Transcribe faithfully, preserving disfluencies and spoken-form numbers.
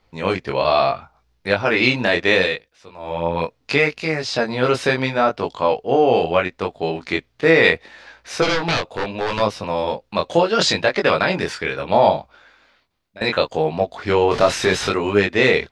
においては、やはり院内で、その、経験者によるセミナーとかを割とこう受けて、それをまあ今後のその、まあ向上心だけではないんですけれども、何かこう目標を達成する上で、